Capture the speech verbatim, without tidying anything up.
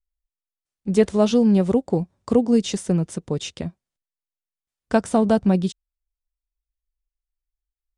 Дед вложил мне в руку круглые часы на цепочке. Как солдат магический.